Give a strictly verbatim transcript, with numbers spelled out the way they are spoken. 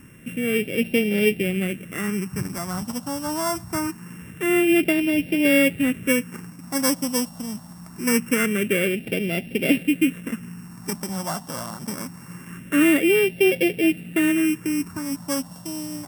Like, I say no again, like, I'm just gonna go on to the phone I have, so, um, you're done, like, the way I tested, and I should just make sure my dad is good enough today. Skipping a walk around here. Uh, yes, it, it, it's Saturday, twenty fourteen,